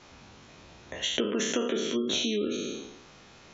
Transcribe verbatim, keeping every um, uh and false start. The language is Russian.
чтобы что-то случилось.